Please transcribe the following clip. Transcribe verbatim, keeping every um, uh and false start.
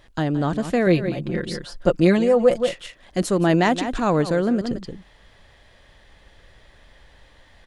I am not a fairy, my dears, but merely a witch, and so my magic powers are limited.